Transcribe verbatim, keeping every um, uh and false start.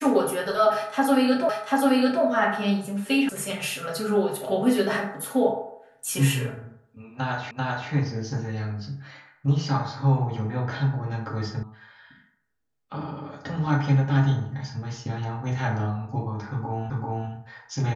我觉得它作为一个动，它作为一个动画片已经非常现实了，就是我我会觉得还不错。其实，嗯，那那确实是这样子。你小时候有没有看过那个什么呃动画片的大电影啊？什么《喜羊羊灰太狼》《国宝特工》特工之类